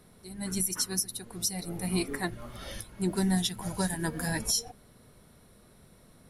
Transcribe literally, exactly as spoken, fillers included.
Njyewe nagize ikibazo cyo kubyara indahekana, nibwo naje kurwara na bwaki.